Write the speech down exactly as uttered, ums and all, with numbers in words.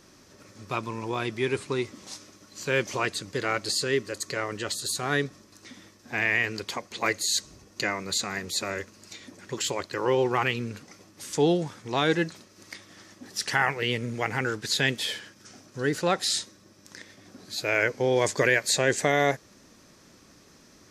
bubbling away beautifully. Third plate's a bit hard to see, but that's going just the same, and the top plate's going the same, so it looks like they're all running full, loaded. It's currently in one hundred percent reflux. So all I've got out so far